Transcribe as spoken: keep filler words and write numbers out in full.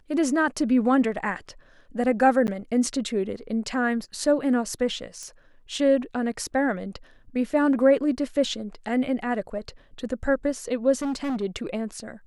It is not to be wondered at that a government instituted in times so inauspicious should, on experiment, be found greatly deficient and inadequate to the purpose it was intended to answer.